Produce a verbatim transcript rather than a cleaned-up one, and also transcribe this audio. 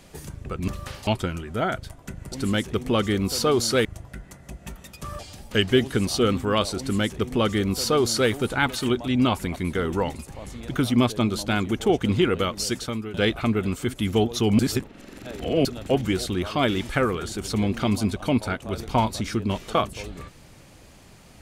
But not only that, to make the plugin so safe. A big concern for us is to make the plugin so safe that absolutely nothing can go wrong. Because you must understand, we're talking here about six hundred, eight hundred fifty volts or more. Or obviously highly perilous if someone comes into contact with parts he should not touch.